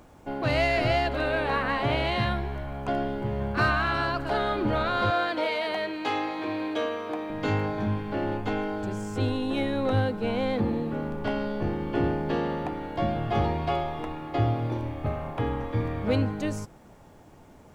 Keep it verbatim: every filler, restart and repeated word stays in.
Wherever I am, I'll come running to see you again. Winter's